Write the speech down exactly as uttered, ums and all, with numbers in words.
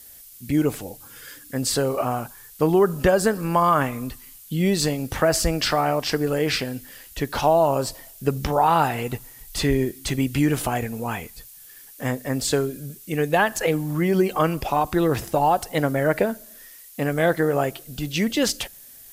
beautiful. And so uh, the Lord doesn't mind using pressing trial, tribulation to cause the bride to, to be beautified in white. And, and so, you know, that's a really unpopular thought in America. In America, we're like, did you just